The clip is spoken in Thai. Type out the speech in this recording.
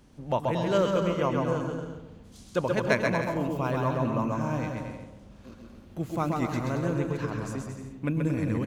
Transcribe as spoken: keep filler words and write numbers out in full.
บอกให้เลิกก็ไม่ยอมเลิกจะบอกให้แต่งก็มาฟูมไฟร้องห่มร้องไห้กูฟังกี่ครั้งแล้วเรื่องนี้กูถามสิมันเหนื่อยนะเว้ย